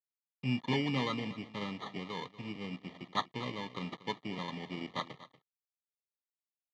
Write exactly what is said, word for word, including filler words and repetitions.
Inclou un element diferenciador i identificable del transport i de la mobilitat.